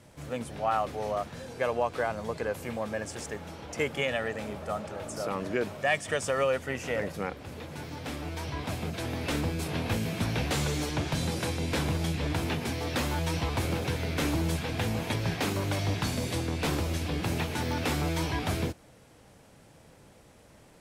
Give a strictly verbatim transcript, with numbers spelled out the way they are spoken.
Thing's wild. We'll uh, we got to walk around and look at it a few more minutes just to take in everything you've done to it. So, sounds good. Thanks, Chris. I really appreciate Thanks, it. Thanks, Matt.